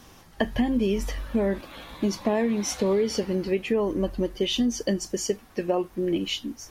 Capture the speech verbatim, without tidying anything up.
Attendees heard inspiring stories of individual mathematicians and specific developing nations.